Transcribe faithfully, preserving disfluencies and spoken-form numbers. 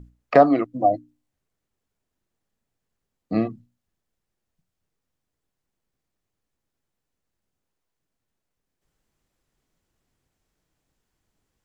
كمل قول معاك. مم.